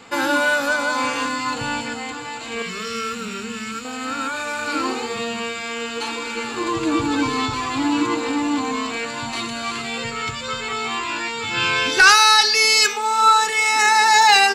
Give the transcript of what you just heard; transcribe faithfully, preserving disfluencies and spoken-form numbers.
लाली मोरे